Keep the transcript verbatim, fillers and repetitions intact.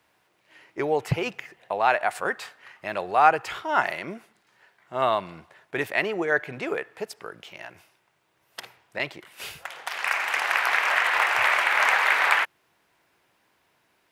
It will take a lot of effort and a lot of time, um, but if anywhere can do it, Pittsburgh can. Thank you.